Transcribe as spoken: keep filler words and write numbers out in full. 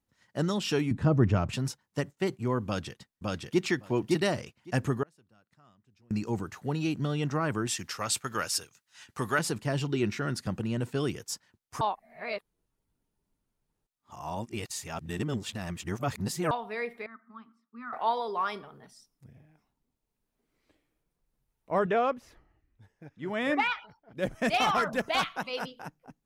and they'll show you coverage options that fit your budget. Budget. Get your quote today at Progressive dot com to join the over twenty-eight million drivers who trust Progressive. Progressive Casualty Insurance Company and Affiliates. Pro- all, it's, all very fair points. We are all aligned on this. Yeah. R-Dubs, you in? Back. They are back, baby.